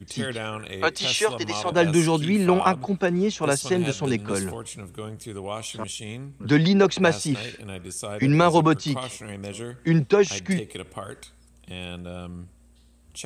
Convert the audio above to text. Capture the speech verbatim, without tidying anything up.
Un t-shirt et des sandales d'aujourd'hui l'ont accompagné sur la scène de son école. De l'inox massif, une main robotique, une touch-scu.